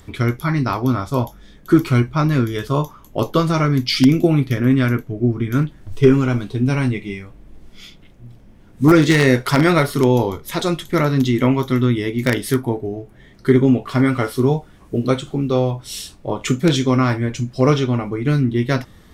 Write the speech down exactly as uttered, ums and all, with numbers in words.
결판이 나고 나서 그 결판에 의해서 어떤 사람이 주인공이 되느냐를 보고 우리는 대응을 하면 된다는 얘기예요. 물론 이제 가면 갈수록 사전투표라든지 이런 것들도 얘기가 있을 거고, 그리고 뭐 가면 갈수록 뭔가 조금 더 어, 좁혀지거나 아니면 좀 벌어지거나 뭐 이런 얘기가